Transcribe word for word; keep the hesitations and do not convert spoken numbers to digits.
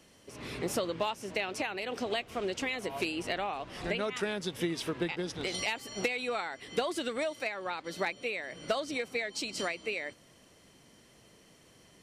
And so the bosses downtown, they don't collect from the transit fees at all. There are no have, transit fees for big business. There you are. Those are the real fare robbers right there. Those are your fare cheats right there.